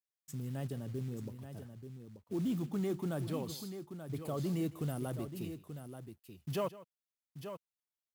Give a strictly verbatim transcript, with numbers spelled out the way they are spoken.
osimiri Niger na Benue gbakọtara. Ụdị ikuku na-eku na Jos dị ka ụdị na-eku na ala bekee. Jos